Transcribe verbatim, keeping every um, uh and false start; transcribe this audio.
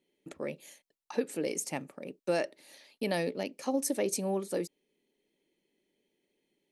temporary. Hopefully it's temporary, but you know, like cultivating all of those